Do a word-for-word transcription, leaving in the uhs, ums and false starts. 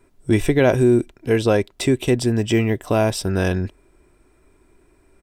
we figured out who, there's like two kids in the junior class, and then